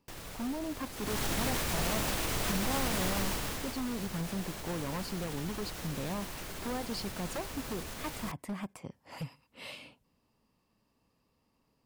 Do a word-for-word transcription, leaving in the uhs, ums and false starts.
굿모닝 팝들이 기다렸어요. 반가워요. 표정을 이 방송 듣고 영어 실력 올리고 싶은데요. 도와주실 거죠? 하트 하트 하트.